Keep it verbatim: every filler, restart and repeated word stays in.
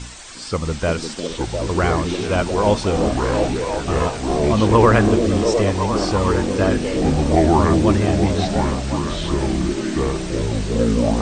some of the best around that were also uh, on the lower end of the standings. So that, on one hand, means